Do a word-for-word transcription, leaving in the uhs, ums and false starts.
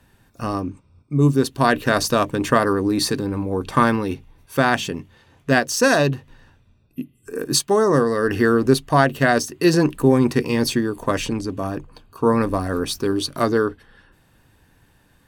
um, move this podcast up and try to release it in a more timely fashion. That said, spoiler alert here, this podcast isn't going to answer your questions about coronavirus. There's other